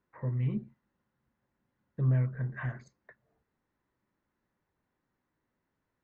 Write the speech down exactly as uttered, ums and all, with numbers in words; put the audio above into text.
For me? The American asked.